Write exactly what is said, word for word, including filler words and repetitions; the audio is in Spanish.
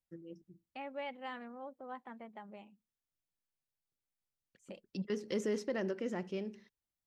Es verdad, a mí me gustó bastante también. Sí. Y yo es- estoy esperando que saquen